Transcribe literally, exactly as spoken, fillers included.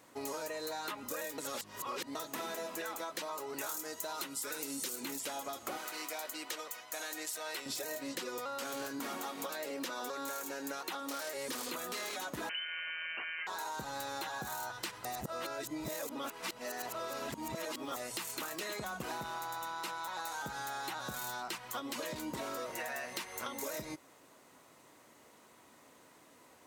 Moreland Bengals, not bad big about now me tam saying to me saba baby got the blow, can I so in Chevy Joe? Na na na amai ma, na na na amai ma, manega black. Ah, eh oh nema, eh oh nema, manega black. I'm going to, yeah, I'm going.